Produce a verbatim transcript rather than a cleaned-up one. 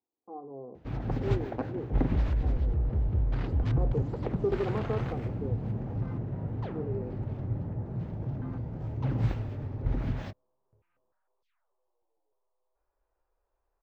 あの、ええ、で、あの、あと、それからまたあったんですよ。えー